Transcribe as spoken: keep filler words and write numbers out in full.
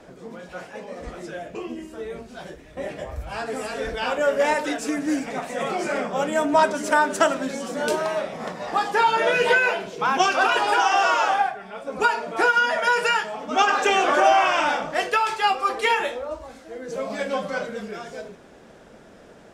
Olha o reality T V. Olha o Mata Time Television. What time is it? What time? What time is it? Macho time! And don't y'all forget it! Don't get no better than this.